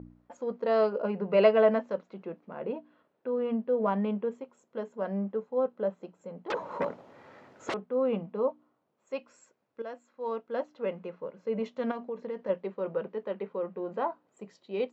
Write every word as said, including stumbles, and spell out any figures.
ಸೂತ್ರ ಇದು ಬೆಲೆಗಳನ್ನು ಸಬ್ಸ್ಟಿಟ್ಯೂಟ್ ಮಾಡಿ two into one into six plus one into four plus six into four. So two into six plus four plus twenty four. So ಇದಿಷ್ಟನ್ನು ಕೂಡಿಸಿದ್ರೆ thirty four ಬರುತ್ತೆ. Thirty four two Jha sixty eight.